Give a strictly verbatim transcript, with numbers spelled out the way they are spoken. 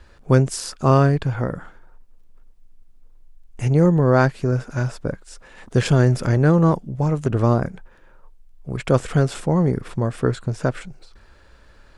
Whence I to her. In your miraculous aspects there shines I know not what of the divine, which doth transform you from our first conceptions.